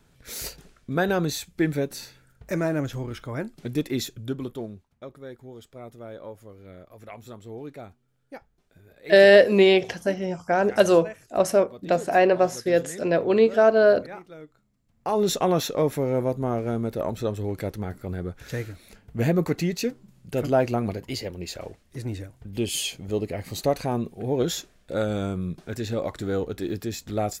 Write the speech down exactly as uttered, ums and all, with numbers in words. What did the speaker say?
Mijn naam is Pim Vet. En mijn naam is Horus Cohen. En dit is Dubbele Tong. Elke week, Horus, praten wij over, uh, over de Amsterdamse horeca. Ja. Äh, nee, tatsächlich noch gar nicht. Also, außer das eine, was wir jetzt an der Uni gerade... Ja. Alles, alles over uh, wat maar uh, met de Amsterdamse horeca te maken kan hebben. Zeker. We hebben een kwartiertje. Dat ja. lijkt lang, maar dat is helemaal niet zo. Is niet zo. Dus wilde ik eigenlijk van start gaan. Horus, um, het is heel actueel. Het, het is de laatste